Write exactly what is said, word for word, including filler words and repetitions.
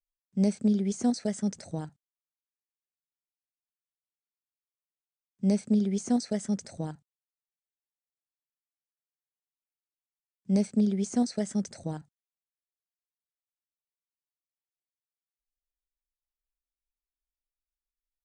neuf mille huit cent soixante-trois, neuf mille huit cent soixante-trois, neuf mille huit cent soixante-trois,